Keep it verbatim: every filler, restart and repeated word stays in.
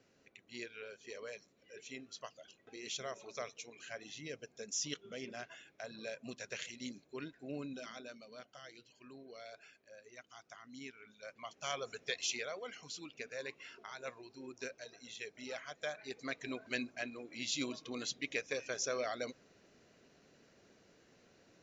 كبير في أوائل ألفين وسبعة عشر بإشراف وزارة الشؤون الخارجية بالتنسيق بين المتدخلين الكل، يكون على مواقع يدخلوا ويقع تعمير مطالب التأشيرة والحصول كذلك على الردود الإيجابية حتى يتمكنوا من أنه يجيوا لتونس بكثافة سواء على